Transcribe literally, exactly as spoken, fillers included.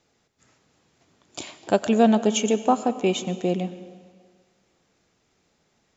как львенок и черепаха песню пели